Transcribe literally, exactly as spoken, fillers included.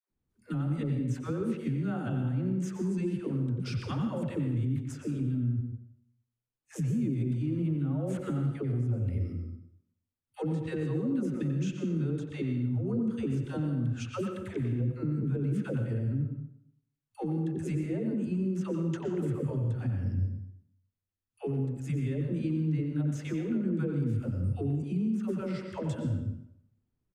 nahm er die zwölf Jünger allein zu sich und sprach auf dem Weg zu ihnen: Siehe, wir gehen hinauf nach Jerusalem, und der Sohn des Menschen wird den Hohenpriestern und Schriftgelehrten überliefert werden, und sie werden ihn zum Tode verurteilen. Und sie werden ihn den Nationen überliefern, um ihn zu verspotten.